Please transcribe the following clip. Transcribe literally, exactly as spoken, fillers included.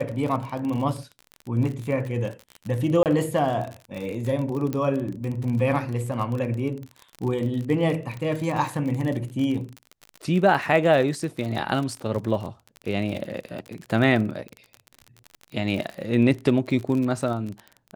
كبيره بحجم مصر والنت فيها كده. ده في دول لسه آه، زي ما بيقولوا دول بنت امبارح لسه معموله جديد، والبنيه التحتيه فيها احسن من هنا بكتير. في بقى حاجة يا يوسف، يعني أنا مستغرب لها. يعني آه، تمام، يعني النت ممكن يكون مثلا